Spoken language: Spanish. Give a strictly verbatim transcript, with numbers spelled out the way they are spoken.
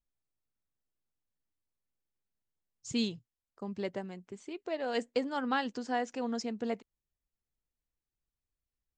Sí, completamente sí, pero es, es normal, tú sabes que uno siempre le